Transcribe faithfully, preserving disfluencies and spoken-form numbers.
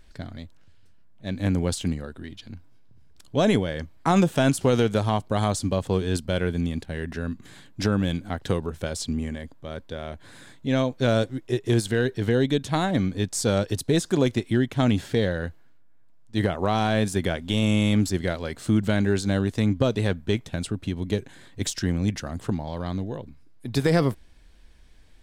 County and, and the Western New York region. Well, anyway, on the fence whether the Hofbrauhaus in Buffalo is better than the entire Germ- German Oktoberfest in Munich, but uh, you know, uh, it, it was very a very good time. It's uh, it's basically like the Erie County Fair. They got rides, they got games, they've got like food vendors and everything, but they have big tents where people get extremely drunk from all around the world. Do they have a